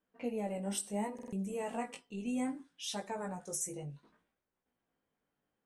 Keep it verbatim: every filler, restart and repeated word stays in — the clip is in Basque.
Indarkeriaren ostean indiarrak hirian sakabanatu ziren.